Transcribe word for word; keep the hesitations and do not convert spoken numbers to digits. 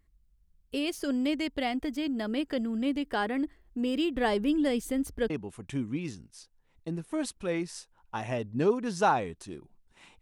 एह् सुनने दे परैंत्त जे नमें कनूनें दे कारण मेरी ड्राइविंग लाइसैंस प्रक्रिया